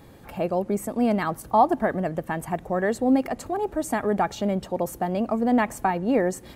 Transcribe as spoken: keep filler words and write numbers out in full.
Kagel recently announced all Department of Defense headquarters will make a twenty percent reduction in total spending over the next five years